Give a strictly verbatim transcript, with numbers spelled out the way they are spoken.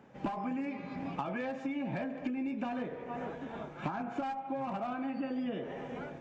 public Owaisi health clinic डाले खान साहब को हराने के लिए